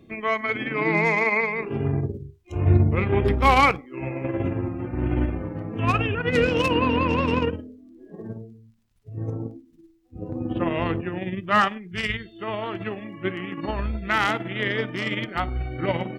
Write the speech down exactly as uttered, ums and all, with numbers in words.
Gamerio, el boticario, soy un dandy, soy un bribón, nadie dirá lo